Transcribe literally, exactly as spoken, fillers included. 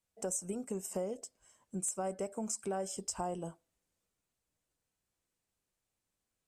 das Winkelfeld in zwei deckungsgleiche Teile.